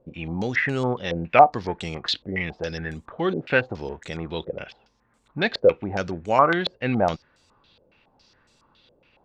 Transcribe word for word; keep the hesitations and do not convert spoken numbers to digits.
the emotional and thought-provoking experience that an important festival can evoke in us. Next up, we have the waters and mountains.